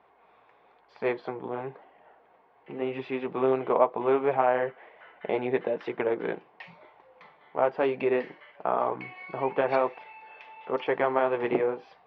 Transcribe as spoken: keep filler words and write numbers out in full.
Save some balloon. And then you just use your balloon, go up a little bit higher, and you hit that secret exit. Well, that's how you get it. Um, I hope that helped. Go check out my other videos.